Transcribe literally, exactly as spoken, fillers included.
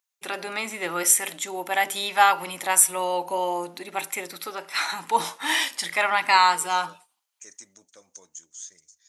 Tra due mesi devo essere giù operativa, quindi trasloco, ripartire tutto da capo, cercare una casa. Che ti butta un po' giù, sì.